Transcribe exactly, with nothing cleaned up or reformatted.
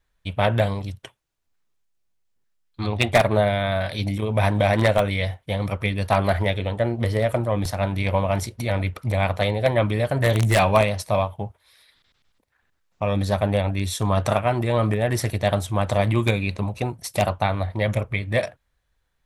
di Padang gitu. Mungkin karena ini juga bahan-bahannya kali ya, yang berbeda tanahnya gitu kan. Kan biasanya kan kalau misalkan di rumah makan si yang di Jakarta ini kan ngambilnya kan dari Jawa ya setahu aku. Kalau misalkan yang di Sumatera kan dia ngambilnya di sekitaran Sumatera juga gitu. Mungkin secara tanahnya berbeda,